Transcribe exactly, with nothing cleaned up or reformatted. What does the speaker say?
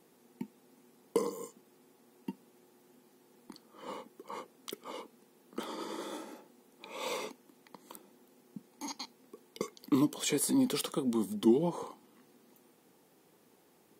Ну, получается, не то, что как бы вдох,